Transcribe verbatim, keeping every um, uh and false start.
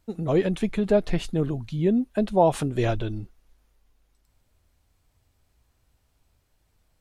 neu entwickelter Technologien entworfen werden.